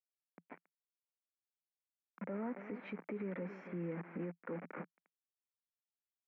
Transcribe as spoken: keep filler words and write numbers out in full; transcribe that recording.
двадцать четыре Россия, ютуб.